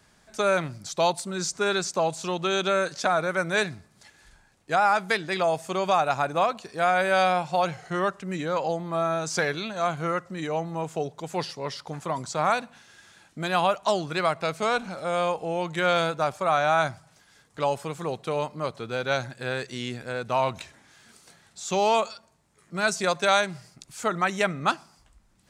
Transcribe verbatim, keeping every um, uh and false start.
Statsminister, statsråder, kjære venner. Jeg er veldig glad for å være her i dag. Jeg har hørt mye om Selen, jeg har hørt mye om folk- og forsvarskonferanse her, men jeg har aldri vært her før, og derfor er jeg glad for å få lov til å møte dere i dag. Så må jeg si at jeg føler meg hjemme.